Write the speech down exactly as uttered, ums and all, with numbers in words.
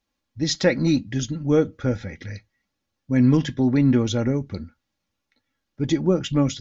This technique doesn't work perfectly when multiple windows are open, but it works most